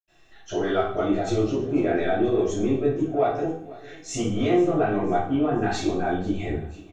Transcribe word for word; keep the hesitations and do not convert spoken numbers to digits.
sobre la actualización sufrida en el año dos mil veinticuatro, siguiendo la normativa nacional vigente.